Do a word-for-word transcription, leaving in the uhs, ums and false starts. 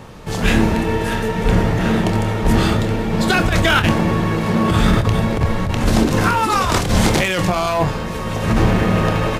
Stop that guy! Hey there, pal.